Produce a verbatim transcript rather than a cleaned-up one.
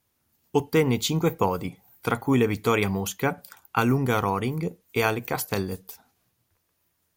Ottenne cinque podi, tra cui le vittorie a Mosca, a Lungaroring e a Le Castellet.